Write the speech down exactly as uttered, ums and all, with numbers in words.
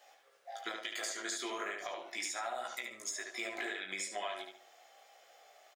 La aplicación estuvo rebautizada en septiembre del mismo año.